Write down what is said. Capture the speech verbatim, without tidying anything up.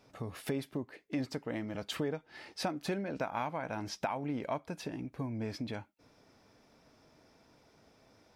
på Facebook, Instagram eller Twitter, samt tilmeld dig Arbejderens daglige opdatering på Messenger.